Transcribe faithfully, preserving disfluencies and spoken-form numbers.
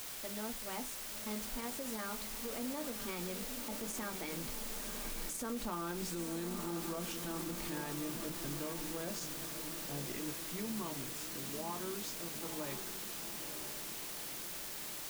the northwest, and passes out through another canyon at the south end. Sometimes the wind will rush down the canyon at the northwest, and in a few moments the waters of the lake